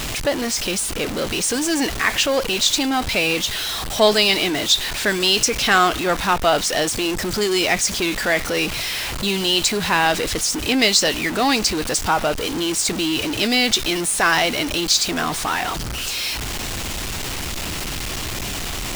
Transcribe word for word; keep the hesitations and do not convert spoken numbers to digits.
but in this case it will be. So this is an actual H T M L page holding an image. For me to count your pop-ups as being completely executed correctly, you need to have, if it's an image that you're going to with this pop-up, it needs to be an image inside an H T M L file.